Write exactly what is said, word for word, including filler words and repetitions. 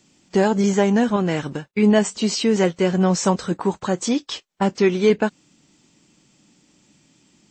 Designer en herbe. Une astucieuse alternance entre cours pratiques, ateliers par